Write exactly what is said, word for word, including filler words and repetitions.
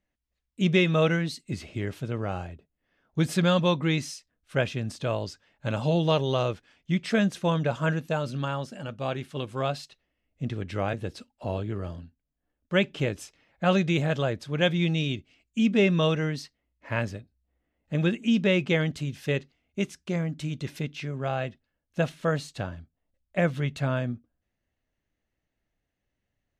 eBay Motors is here for the ride. With some elbow grease, fresh installs, and a whole lot of love, you transformed one hundred thousand miles and a body full of rust into a drive that's all your own. Brake kits, L E D headlights, whatever you need, eBay Motors has it. And with eBay Guaranteed Fit, it's guaranteed to fit your ride the first time, every time,